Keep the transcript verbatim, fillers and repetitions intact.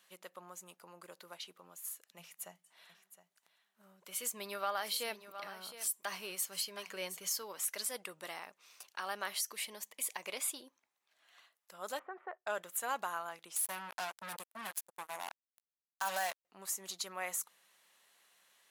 Můžete pomoct někomu, kdo tu vaši pomoc nechce. nechce. Ty jsi zmiňovala, Ty jsi že zmiňovala, vztahy s vašimi klienty jsou skrze dobré, ale máš zkušenost i s agresí? Tohle jsem se docela bála, když jsem to nastupovala. Ale musím říct, že moje